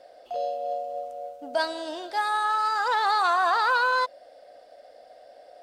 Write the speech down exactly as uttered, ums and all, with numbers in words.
ಬಂಗಾರ